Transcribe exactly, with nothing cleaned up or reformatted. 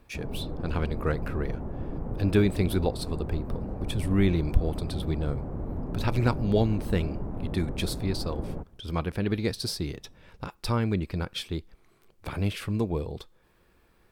relationships and having a great career and doing things with lots of other people, which is really important, as we know. But having that one thing you do just for yourself, doesn't matter if anybody gets to see it, that time when you can actually vanish from the world